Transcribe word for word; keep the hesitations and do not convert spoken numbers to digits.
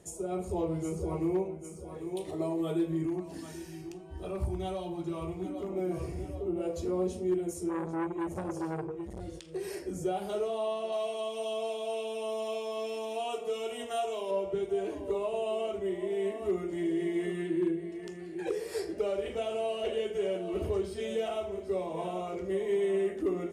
سر خوابیده خانوم حالا اومده بیرون برای خونه رو آب و جارو میکنه، به بچه هاش میرسه میفزه. زهرا داری مرا بدهکار میکنی، داری برای دل خوشیم کار میکنی.